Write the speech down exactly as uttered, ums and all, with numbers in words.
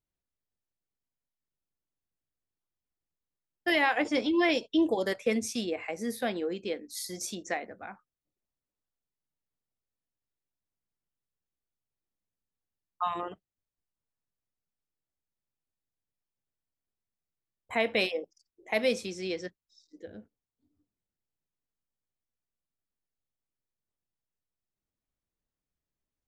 对啊，而且因为英国的天气也还是算有一点湿气在的吧？嗯，台北也是台北其实也是很湿的。